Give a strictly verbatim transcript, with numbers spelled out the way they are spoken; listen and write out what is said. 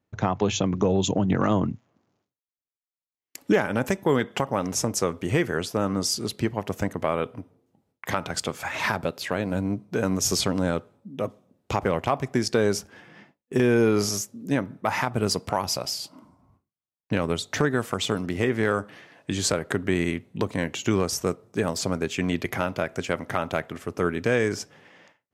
accomplish some goals on your own. Yeah, and I think when we talk about in the sense of behaviors, then is, is people have to think about it in context of habits, right? And and, and this is certainly a, a popular topic these days, is, you know, a habit is a process. You know, there's a trigger for a certain behavior. As you said, it could be looking at a to-do list that, you know, somebody that you need to contact that you haven't contacted for thirty days.